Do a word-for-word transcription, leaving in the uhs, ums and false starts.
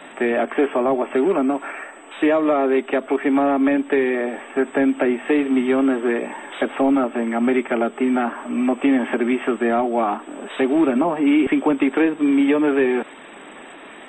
de acceso al agua segura, ¿no? Se habla de que aproximadamente setenta y seis millones de personas en América Latina no tienen servicios de agua segura, ¿no? Y cincuenta y tres millones de